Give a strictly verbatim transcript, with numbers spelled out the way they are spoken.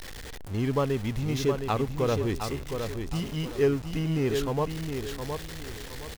নির্মাণে বিধিনিষেধ আরোপ করা হয়েছে। টি ই এল তিন এর সমাপ্তির